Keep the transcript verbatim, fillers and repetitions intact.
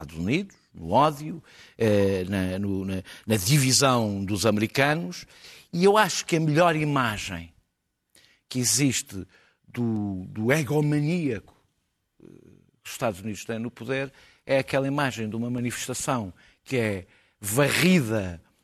Estados Unidos, no ódio, na, no, na, na divisão dos americanos, e eu acho que a melhor imagem que existe do, do egomaníaco que os Estados Unidos têm no poder é aquela imagem de uma manifestação que é varrida